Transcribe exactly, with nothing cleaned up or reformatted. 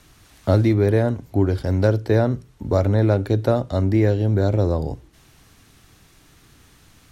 Aldi berean, gure jendartean barne lanketa handia egin beharra dago.